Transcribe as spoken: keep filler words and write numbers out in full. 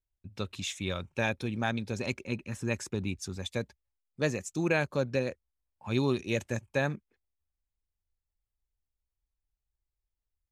a kisfiad. Tehát, hogy már mint az, ezt az expedíciózást. Tehát vezetsz túrákat, de ha jól értettem,